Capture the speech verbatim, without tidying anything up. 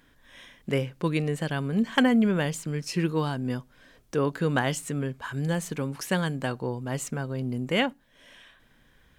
네, 복 있는 사람은 하나님의 말씀을 즐거워하며 또 그 말씀을 밤낮으로 묵상한다고 말씀하고 있는데요.